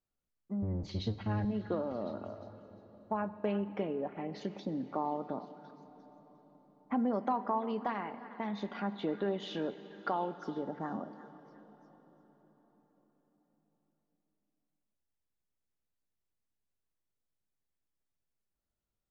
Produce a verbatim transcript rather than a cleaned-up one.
嗯，其实他那个花呗给的还是挺高的，他没有到高利贷，但是他绝对是高级别的范围。